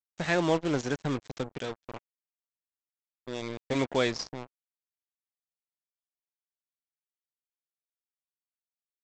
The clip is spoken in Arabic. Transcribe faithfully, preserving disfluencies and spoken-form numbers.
في حاجة مارفل نزلتها من فترة كبيرة أوي بصراحة، يعني فيلم كويس.